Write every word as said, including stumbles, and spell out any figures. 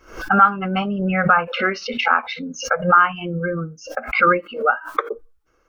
Among the many nearby tourist attractions are the Mayan ruins of Quirigua.